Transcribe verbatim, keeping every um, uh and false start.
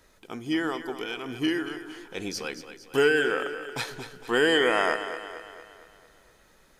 I'm here, Uncle Ben, I'm here. And he's like, Beta, Beta.